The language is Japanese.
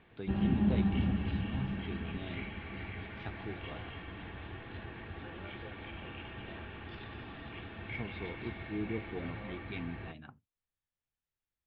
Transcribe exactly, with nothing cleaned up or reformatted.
と行ってみたい気もしますけどね。脚本会。そうそう、宇宙旅行の体験みたいな。